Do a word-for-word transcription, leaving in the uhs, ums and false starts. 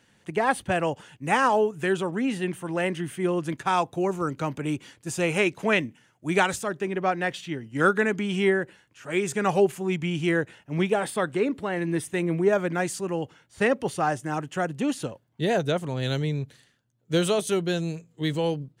the gas pedal. Now there's a reason for Landry Fields and Kyle Korver and company to say, hey, Quinn, we got to start thinking about next year. You're going to be here. Trey's going to hopefully be here. And we got to start game planning this thing. And we have a nice little sample size now to try to do so. Yeah, definitely. And I mean, there's also been, we've all